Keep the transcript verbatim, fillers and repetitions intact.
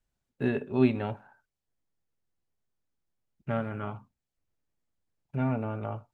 Eh, uy, no. No, no, no. No, no, no.